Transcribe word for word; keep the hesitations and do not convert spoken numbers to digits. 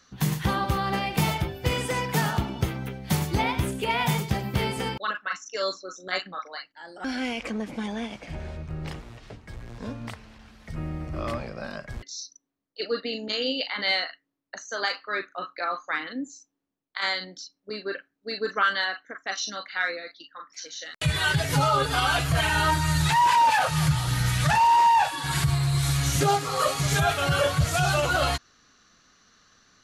One of my skills was leg modeling. I love oh, I can lift my leg. Huh? Oh, look at that. It would be me and a, a select group of girlfriends, and we would we would run a professional karaoke competition.